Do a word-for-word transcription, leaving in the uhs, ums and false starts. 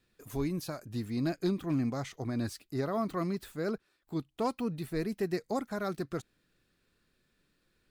voința divină într-un limbaj omenesc. Erau într-un anumit fel cu totul diferite de oricare alte persoane.